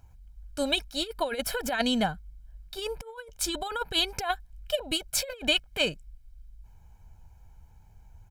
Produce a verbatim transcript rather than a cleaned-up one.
তুমি কি করেছো জানি না, কিন্তু ওই চিবনো পেনটা কি বিচ্ছিরি দেখতে!